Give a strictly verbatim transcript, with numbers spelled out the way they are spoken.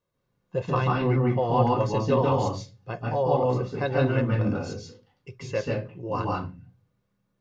The final report was endorsed by all of the panel members except one.